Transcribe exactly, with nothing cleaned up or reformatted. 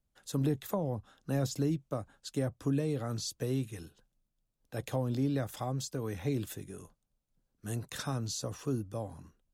som blir kvar när jag slipar ska jag polera en spegel där Karin Lilja framstår i helfigur med en krans av sju barn